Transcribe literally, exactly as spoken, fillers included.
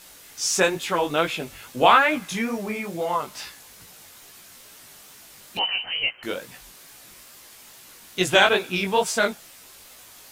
central notion. Why do we want good? Is that an evil sen-